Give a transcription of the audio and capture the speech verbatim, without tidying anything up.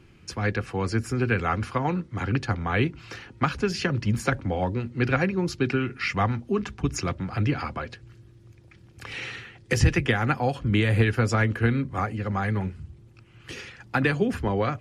Zweite Vorsitzende der Landfrauen, Marita May, machte sich am Dienstagmorgen mit Reinigungsmittel, Schwamm und Putzlappen an die Arbeit. Es hätte gerne auch mehr Helfer sein können, war ihre Meinung. An der Hofmauer